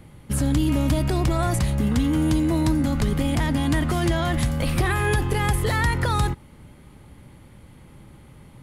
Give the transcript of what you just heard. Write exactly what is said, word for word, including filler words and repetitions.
El sonido de tu voz y mi mundo vuelve a ganar color, dejando atrás la